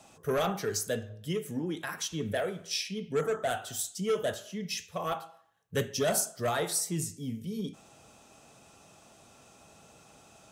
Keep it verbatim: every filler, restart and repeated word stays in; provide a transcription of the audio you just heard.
parameters that give Rui actually a very cheap riverbed to steal that huge pot that just drives his E V.